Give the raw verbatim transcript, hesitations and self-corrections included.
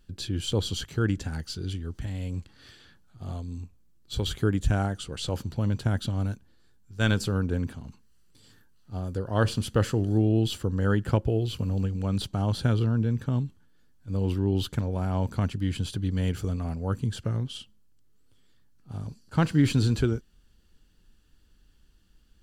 to Social Security taxes. You're paying um, Social Security tax or self-employment tax on it. Then it's earned income. Uh, there are some special rules for married couples when only one spouse has earned income, and those rules can allow contributions to be made for the non-working spouse. Uh, contributions into the